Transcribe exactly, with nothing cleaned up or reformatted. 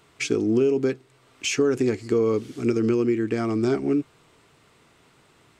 Actually, a little bit short. I think I could go another millimeter down on that one.